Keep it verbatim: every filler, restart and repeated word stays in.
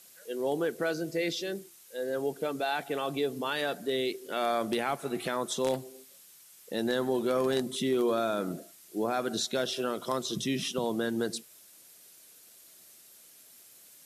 enrollment presentation, and then we'll come back and I'll give my update uh, on behalf of the council, and then we'll go into, um, we'll have a discussion on constitutional amendments.